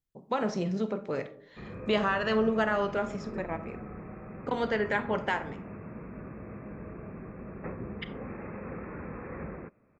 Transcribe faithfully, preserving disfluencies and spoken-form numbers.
Bueno, sí, es un superpoder. Viajar de un lugar a otro así súper rápido. Como teletransportarme.